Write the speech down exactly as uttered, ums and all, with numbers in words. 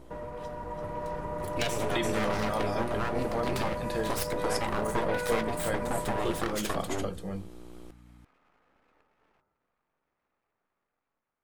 Neben den allerhand Wohnräumen enthält das Gebäude auch Räumlichkeiten für kulturelle Veranstaltungen.